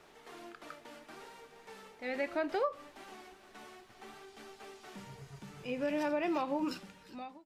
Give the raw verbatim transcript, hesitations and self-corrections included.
तेरे देखंतु एई भाबरे महू महू